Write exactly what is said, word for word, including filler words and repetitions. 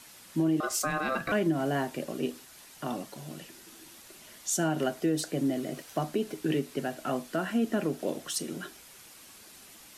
Monille ainoa lääke oli alkoholi. Saarella työskennelleet papit yrittivät auttaa heitä rukouksilla.